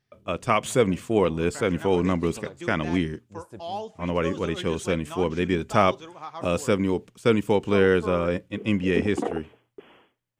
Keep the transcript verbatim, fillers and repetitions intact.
a top seventy-four list. seventy-four number is kind of weird. I don't know why they, why they chose seventy-four, but they did the top uh, seventy, seventy-four players uh, in N B A history.